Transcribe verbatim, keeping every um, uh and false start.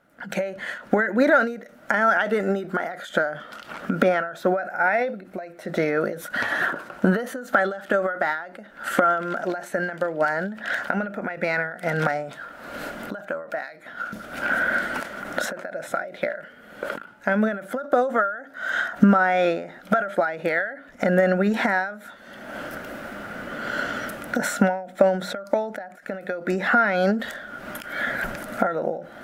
Okay, We're, we don't need, I, I didn't need my extra banner. So what I like to do is, this is my leftover bag from lesson number one. I'm going to put my banner in my leftover bag. Set that aside here. I'm going to flip over my butterfly here, and then we have the small foam circle that's going to go behind our little